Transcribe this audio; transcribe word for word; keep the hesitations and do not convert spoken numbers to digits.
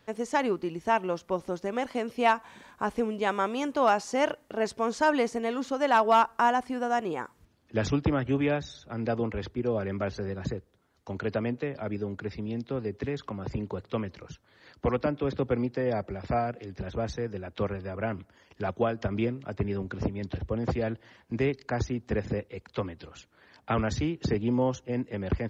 necesario utilizar los pozos de emergencia, hace un llamamiento a ser responsables en el uso del agua a la ciudadanía. Las últimas lluvias han dado un respiro al embalse de Gasset. Concretamente, ha habido un crecimiento de tres coma cinco hectómetros. Por lo tanto, esto permite aplazar el trasvase de la Torre de Abraham, la cual también ha tenido un crecimiento exponencial de casi trece hectómetros. Aún así, seguimos en emergencia.